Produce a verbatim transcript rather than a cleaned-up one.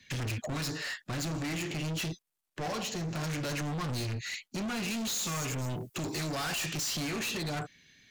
tipo de coisa, mas eu vejo que a gente pode tentar ajudar de uma maneira. Imagine só, João, tu, eu acho que se eu chegar